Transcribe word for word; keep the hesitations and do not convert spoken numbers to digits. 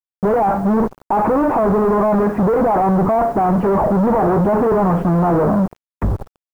اخیر افراد تازه به دوران رسیده در آمریکا هستند که خوبی با قدرت ایران آشنایی ندارند.